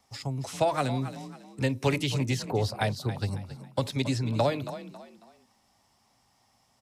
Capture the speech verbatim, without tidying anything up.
vor allem in den politischen Diskurs einzubringen. Und mit diesem neuen